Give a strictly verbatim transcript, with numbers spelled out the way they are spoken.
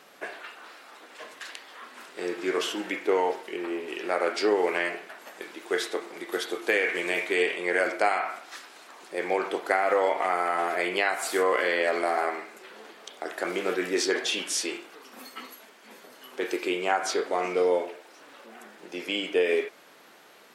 Eh, dirò subito eh, la ragione di questo, di questo termine, che in realtà è molto caro a, a Ignazio e alla, al cammino degli esercizi. Sapete che Ignazio, quando divide